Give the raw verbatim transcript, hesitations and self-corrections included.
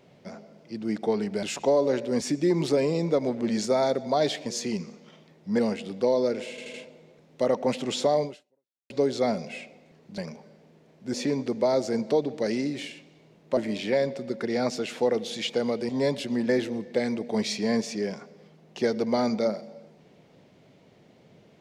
e do Ecolibem. As escolas decidimos ainda mobilizar mais que ensino, milhões de dólares para a construção dos dois anos de ensino de base em todo o país, para vigente de crianças fora do sistema de quinhentos milésimo, tendo consciência que a demanda